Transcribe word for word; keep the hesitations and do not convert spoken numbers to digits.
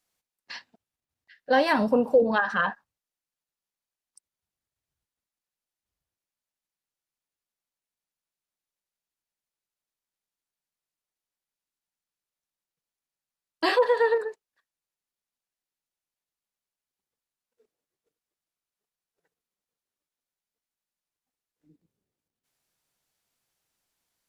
แล้วอย่างคุณคุงอะคะ